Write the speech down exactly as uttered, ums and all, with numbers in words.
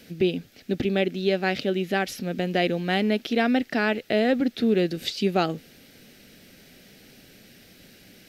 B. No primeiro dia vai realizar-se uma bandeira humana que irá marcar a abertura do festival.